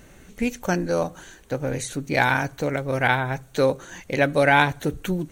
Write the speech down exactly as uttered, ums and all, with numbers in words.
Pete, quando dopo aver studiato, lavorato, elaborato tutto